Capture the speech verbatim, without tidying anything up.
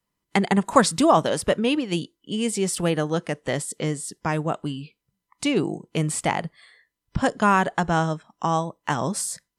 and, and of course do all those, but maybe the easiest way to look at this is by what we do instead. Put God above all else